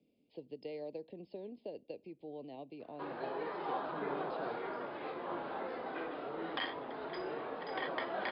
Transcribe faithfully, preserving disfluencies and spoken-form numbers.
of the day. Are there concerns that, that people will now be on the roads to